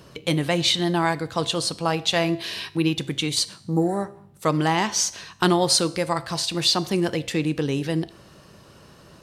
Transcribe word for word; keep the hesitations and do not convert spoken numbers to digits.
innovation in our agricultural supply chain. We need to produce more from less and also give our customers something that they truly believe in.